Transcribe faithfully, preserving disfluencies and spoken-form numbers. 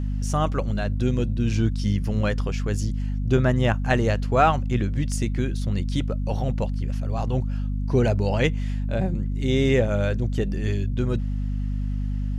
simple, on a deux modes de jeu qui vont être choisis de manière aléatoire et le but c'est que son équipe remporte. Il va falloir donc collaborer euh, et euh, donc il y a deux modes